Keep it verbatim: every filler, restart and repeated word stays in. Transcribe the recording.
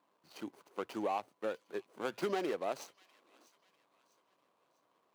too, for too off for, for too many of us.